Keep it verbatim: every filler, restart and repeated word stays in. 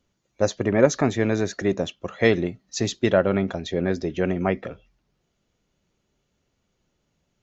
Las primeras canciones escritas por Healy se inspiraron en canciones de Joni Mitchell.